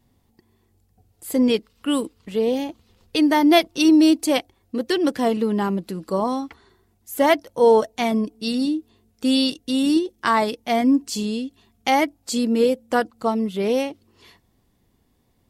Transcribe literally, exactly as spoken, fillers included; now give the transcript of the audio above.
สนิดกรุเรอินเทอร์เน็ตอีเมลเทมตุนมะไคลูนามาดูก็ z o n e d e i n g at gmail dot com เร